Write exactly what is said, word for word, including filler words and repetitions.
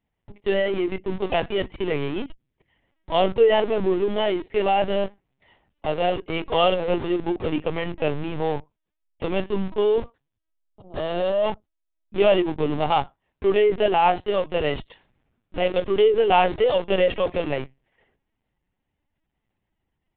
जो है ये भी तुमको काफ़ी अच्छी लगेगी। और तो यार मैं बोलूँगा इसके बाद अगर एक और अगर मुझे बुक रिकमेंड करनी हो तो मैं तुमको आ, ये वाली बुक बोलूँगा। हाँ, today is the last day of the rest like today is the last day of the rest of your life.